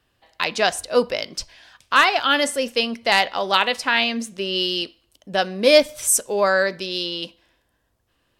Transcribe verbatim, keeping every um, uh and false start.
I just opened. I honestly think that a lot of times the the myths or the